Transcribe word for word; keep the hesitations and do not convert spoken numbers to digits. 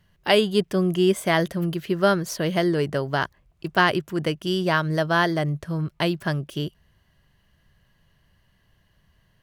ꯑꯩꯒꯤ ꯇꯨꯡꯒꯤ ꯁꯦꯜ ꯊꯨꯝꯒꯤ ꯐꯤꯚꯝ ꯁꯣꯏꯍꯜꯂꯣꯏꯗꯧꯕ ꯏꯄꯥ ꯏꯄꯨꯗꯒꯤ ꯌꯥꯝꯂꯕ ꯂꯟ ꯊꯨꯝ ꯑꯩ ꯐꯪꯈꯤ꯫